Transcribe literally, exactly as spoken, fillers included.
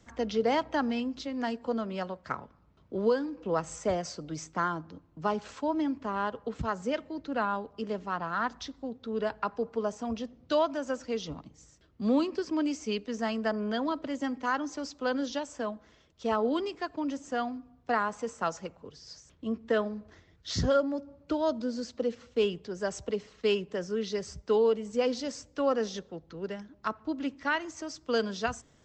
impacta diretamente na economia local. O amplo acesso do Estado vai fomentar o fazer cultural e levar a arte e cultura à população de todas as regiões. Muitos municípios ainda não apresentaram seus planos de ação, que é a única condição para acessar os recursos. Então, chamo todos os prefeitos, as prefeitas, os gestores e as gestoras de cultura a publicarem seus planos de ação